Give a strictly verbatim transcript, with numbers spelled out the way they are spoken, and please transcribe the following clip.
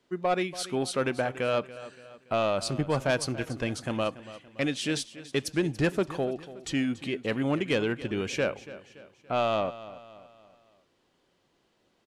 everybody. School started back up. Uh, some people have had some different things come up, and it's just, it's been difficult to get everyone together to do a show. Uh,